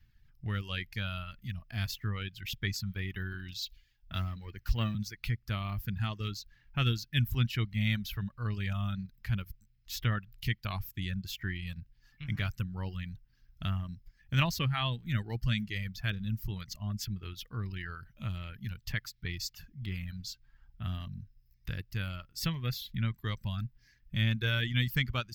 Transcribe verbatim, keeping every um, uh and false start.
where like uh, you know, asteroids or Space Invaders, um, or the clones that kicked off, and how those how those influential games from early on kind of started kicked off the industry and, mm-hmm. and got them rolling. Um, and then also how, you know, role-playing games had an influence on some of those earlier, uh, you know, text-based games um, that uh, some of us, you know, grew up on. And, uh, you know, you think about the